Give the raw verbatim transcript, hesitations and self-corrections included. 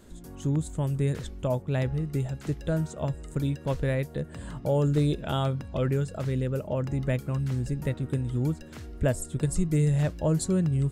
choose from their stock library. They have the tons of free copyright, all the uh, audios available or the background music that you can use. Plus you can see they have also a new